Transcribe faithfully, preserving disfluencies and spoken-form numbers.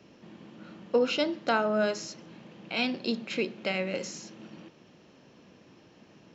Ocean Towers and Ettrick Terrace